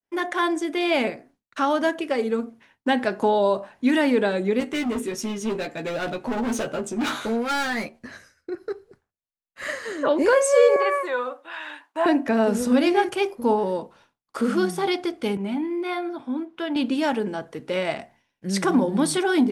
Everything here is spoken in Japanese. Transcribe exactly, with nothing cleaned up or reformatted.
んな感じで、顔だけが色、なんかこう、ゆらゆら揺れてんですよ、シージー の中で、あの候補者たちの。怖い。おかしいんでえすよ。なんか、それが結構工夫さうん。れてて、年々本当にリアルになってて、うんうしかも面ん白いん